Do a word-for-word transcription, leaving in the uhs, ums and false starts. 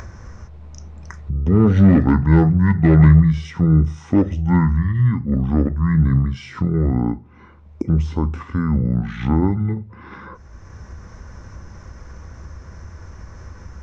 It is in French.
Bonjour et bienvenue dans l'émission Force de vie. Aujourd'hui une émission euh, consacrée aux jeunes.